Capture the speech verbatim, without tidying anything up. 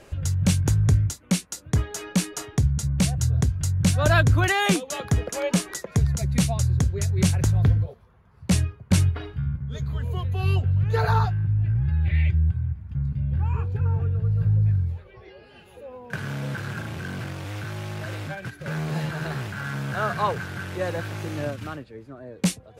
Well done, Quinny! Well done, Quinn. Just make two passes. We, we had a chance on goal. Liquid football! Get up! oh, oh, yeah, they're fucking uh, manager. He's not here.